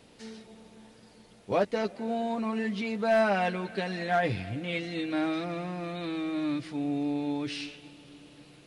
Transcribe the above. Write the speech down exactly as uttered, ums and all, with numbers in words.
وتكون الجبال كالعهن المنفوش